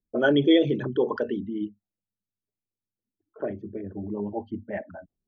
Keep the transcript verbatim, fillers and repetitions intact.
ตอนนั้นนี้ก็ยังเห็นทำตัวปกติดีใครจะไปรู้แล้วว่าเขาคิดแบบนั้น